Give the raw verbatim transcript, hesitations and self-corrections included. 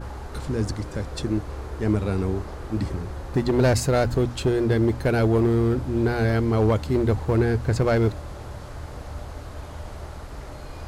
ክፍለ ዝግጅታችን ያመራነው እንዲህ ነው። የጅምላ ስርዓቶች እንደሚከናወኑና ያማዋኪ እንደሆነ ከሰብአዊ